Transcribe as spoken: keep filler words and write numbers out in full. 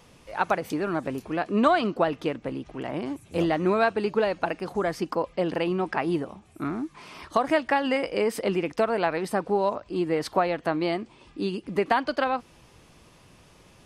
ha aparecido en una película, no en cualquier película, ¿eh? No. En la nueva película de Parque Jurásico, El Reino Caído. ¿eh? Jorge Alcalde es el director de la revista Quo y de Esquire también, y de tanto trabajo